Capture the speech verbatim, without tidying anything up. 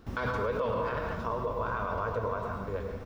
ถือไว้ตรงนะเขาบอกว่าบอกว่าจะบอกว่าสามเดือน